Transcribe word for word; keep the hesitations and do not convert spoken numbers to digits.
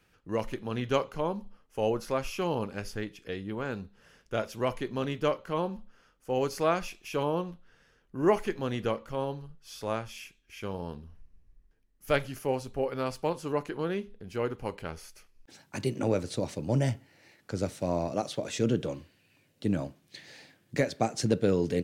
rocketmoney.com forward slash Shaun, S H A U N. That's rocketmoney.com forward slash Shaun, rocketmoney.com slash Shaun. Thank you for supporting our sponsor, Rocket Money. Enjoy the podcast. I didn't know whether to offer money because I thought that's what I should have done, you know. Gets back to the building.